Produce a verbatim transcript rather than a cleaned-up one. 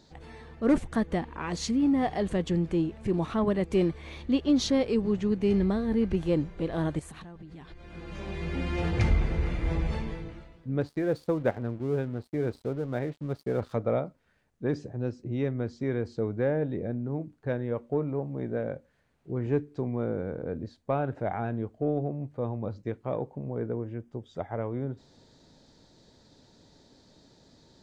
رفقة عشرين ألف جندي في محاولة لإنشاء وجود مغربي بالأراضي الصحراوية. المسيرة السوداء احنا نقولها المسيرة السوداء، ما هيش المسيرة الخضراء، ليس احنا هي مسيرة سوداء، لأنه كان يقول لهم إذا وجدتم الإسبان فعانقوهم فهم أصدقاؤكم، وإذا وجدتم الصحراويون